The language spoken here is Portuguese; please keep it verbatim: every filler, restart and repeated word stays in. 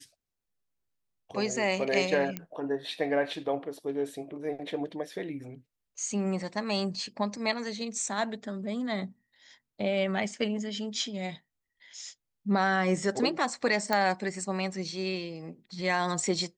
Quando Pois a é, quando a gente é é quando a gente tem gratidão para as coisas simples, a gente é muito mais feliz, né. sim, exatamente. Quanto menos a gente sabe também, né, eh, mais feliz a gente é. Mas eu também Pois passo por essa por esses momentos de de ânsia de